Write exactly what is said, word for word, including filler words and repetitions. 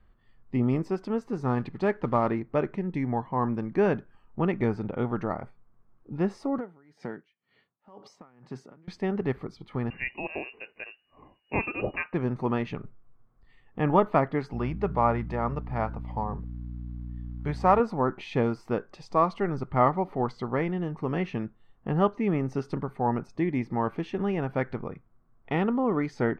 The immune system is designed to protect the body, but it can do more harm than good when it goes into overdrive. This sort of research helps scientists understand the difference between active inflammation and what factors lead the body down the path of harm. Busada's work shows that testosterone is a powerful force to rein in inflammation and help the immune system perform its duties more efficiently and effectively. Animal research